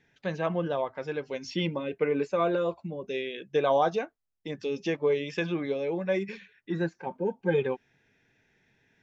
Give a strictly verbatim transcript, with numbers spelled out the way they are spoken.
Pensamos la vaca se le fue encima, pero él estaba al lado como de, de la valla, y entonces llegó y se subió de una y, y se escapó, pero